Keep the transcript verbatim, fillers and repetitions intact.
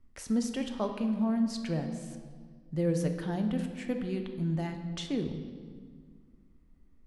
Mister Tulkinghorn's dress, there is a kind of tribute in that too.